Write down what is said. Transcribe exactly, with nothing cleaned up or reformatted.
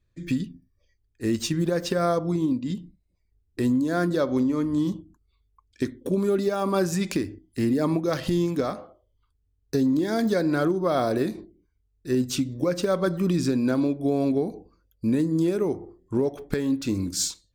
Pi, ekibira kya Bwindi, ennyanja Bunyonyi, ekkumyo ly'amazike erya Mugahinga, ennyanja Nalubaale, ekiggwa ky'abajulize Namugongo ne Nyero Rock Paintings.